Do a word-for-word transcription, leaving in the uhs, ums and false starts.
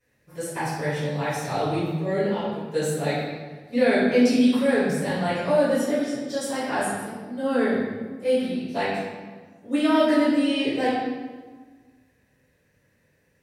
this aspirational lifestyle. We've grown up with this, like, you know, M T V Cribs and like, oh, this everything's just like us. It's like, no, baby, like, we are gonna be like